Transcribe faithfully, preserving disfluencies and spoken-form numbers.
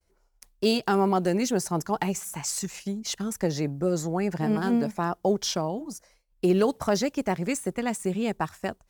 Et à un moment donné, je me suis rendu compte, hey, ça suffit. Je pense que j'ai besoin vraiment mm-hmm. de faire autre chose. Et l'autre projet qui est arrivé, c'était la série Imparfaite.